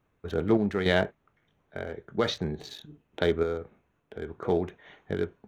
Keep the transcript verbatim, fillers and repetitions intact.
was a laundry at uh, Weston's, they were they were called. They had a